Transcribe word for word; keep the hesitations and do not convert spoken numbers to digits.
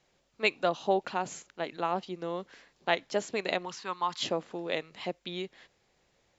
make the whole class like laugh you know like just make the atmosphere more cheerful and happy